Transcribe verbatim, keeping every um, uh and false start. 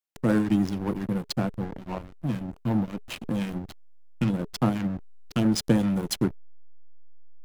priorities of what you're going to tackle are and how much, and kind of that time time span that's re-